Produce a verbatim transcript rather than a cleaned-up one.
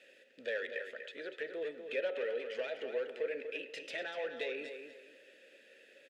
Very different. These are people who get up early, drive to work, put in eight to ten hour days.